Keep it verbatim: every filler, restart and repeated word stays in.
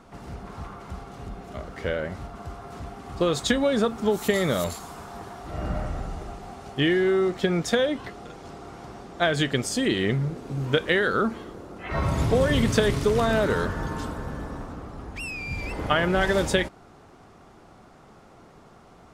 Okay. So there's two ways up the volcano. You can take, as you can see, the air, or you can take the ladder. I am not going to take